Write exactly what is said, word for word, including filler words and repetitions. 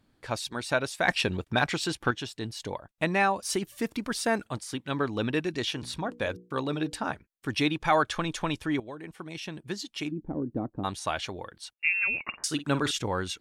customer satisfaction with mattresses purchased in-store. And now, save fifty percent on Sleep Number limited edition smart bed for a limited time. For J D Power twenty twenty-three award information, visit j d power dot com slash awards. Sleep Number stores